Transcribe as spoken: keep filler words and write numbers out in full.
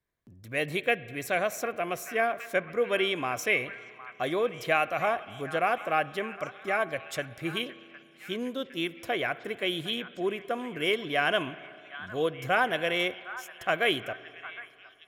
द्व्यधिकद्विसहस्रतमस्य February मासे अयोध्यातः गुजरात् राज्यं प्रत्यागच्छद्भिः हिन्दुतीर्थयात्रिकैः पूरितं रेल्यानं गोध्रानगरे स्थगयितम्।